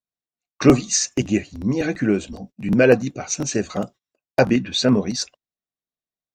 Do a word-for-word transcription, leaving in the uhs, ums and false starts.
Clovis est guéri miraculeusement d'une maladie par saint Séverin, abbé de Saint-Maurice.